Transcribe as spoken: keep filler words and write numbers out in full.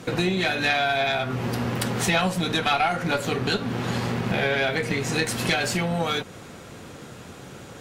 À la séance de démarrage de la turbine, euh, avec les explications. Euh